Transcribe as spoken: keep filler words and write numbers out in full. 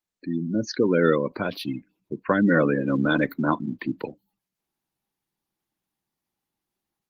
The Mescalero Apache were primarily a nomadic mountain people.